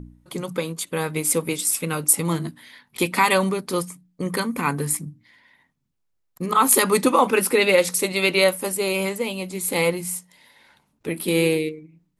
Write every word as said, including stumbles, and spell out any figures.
aqui no Paint pra ver se eu vejo esse final de semana. Porque, caramba, eu tô encantada, assim. Nossa, é muito bom pra escrever. Acho que você deveria fazer resenha de séries. Porque